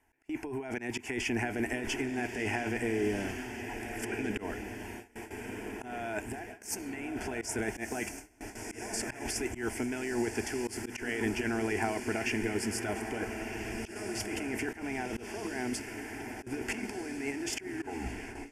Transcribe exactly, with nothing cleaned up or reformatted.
people who have an education have an edge in that they have a uh, foot in the door. Uh, that's the main place that I think, like, it also helps that you're familiar with the tools of the trade and generally how a production goes and stuff, but generally speaking, if you're coming out of the programs, the people in the industry